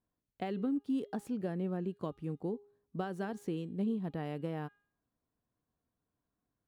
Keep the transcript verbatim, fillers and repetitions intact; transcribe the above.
Album کی اصل گانے والی کاپیوں کو بازار سے نہیں ہٹایا گیا۔